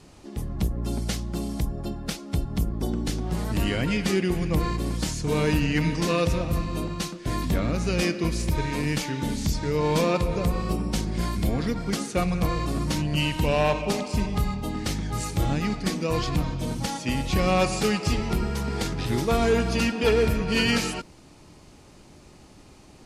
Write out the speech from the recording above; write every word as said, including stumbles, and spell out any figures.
Я не верю вновь своим глазам, я за эту встречу все отдам. Может быть, со мной не по пути, знаю, ты должна сейчас уйти. Желаю тебе и